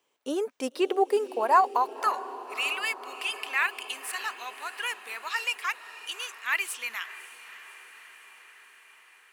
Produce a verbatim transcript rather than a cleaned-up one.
ᱤᱧ ticket booking ᱠᱚᱨᱟᱣ ᱚᱠᱛᱚ ᱨᱮᱞᱣᱮ ᱵᱩᱠᱤᱝ ᱠᱞᱟᱨᱠ ᱤᱧ ᱥᱟᱞᱟᱜ ᱚᱵᱷᱚᱫᱨᱚᱭ ᱵᱮᱣᱦᱟᱨ ᱞᱮᱠᱷᱟᱱ ᱤᱧᱤᱧ ᱟᱹᱲᱤᱥ ᱞᱮᱱᱟ ᱾